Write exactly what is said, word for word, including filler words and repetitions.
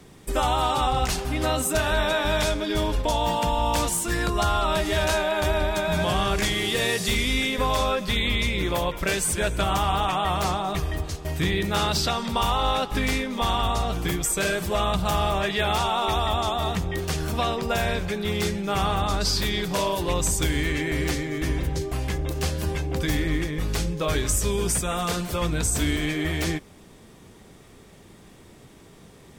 І на землю посилає. Маріє, діво, діво пресвята, ти наша мати, мати все благая. Хвалебні наші голоси ти до Ісуса донеси.